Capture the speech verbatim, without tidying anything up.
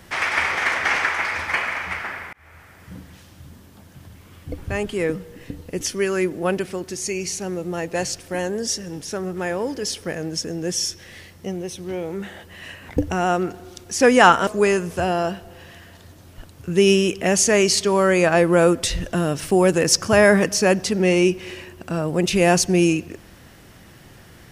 Thank you. It's really wonderful to see some of my best friends and some of my oldest friends in this in this room. Um, so yeah, with uh, the essay story I wrote uh, for this, Claire had said to me uh, when she asked me